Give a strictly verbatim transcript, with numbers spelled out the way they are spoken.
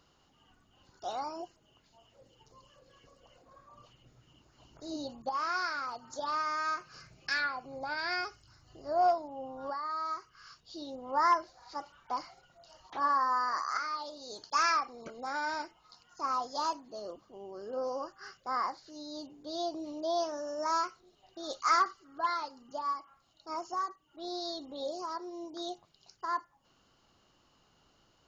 Idza jaa nasrullahi wal fath ra'aitan sayadkhuluna fi dinillahi afwaja fasabbih bihamdi